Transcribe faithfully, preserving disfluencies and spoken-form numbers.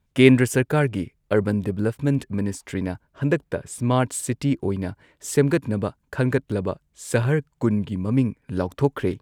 ꯀꯦꯟꯗ꯭ꯔ ꯁꯔꯀꯥꯔꯒꯤ urban development ꯃꯤꯅꯤꯁꯇ꯭ꯔꯤꯅ ꯍꯟꯗꯛꯇ ꯁ꯭ꯃꯥꯔꯠ ꯁꯤꯇꯤ ꯑꯣꯏꯅ ꯁꯦꯝꯒꯠꯅꯕ ꯈꯟꯒꯠꯂꯕ ꯁꯍꯔ ꯀꯨꯟꯒꯤ ꯃꯃꯤꯡ ꯂꯥꯎꯊꯣꯛꯈ꯭ꯔꯦ꯫